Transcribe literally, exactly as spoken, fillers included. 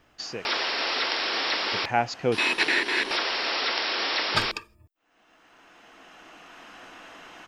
six. The passcode.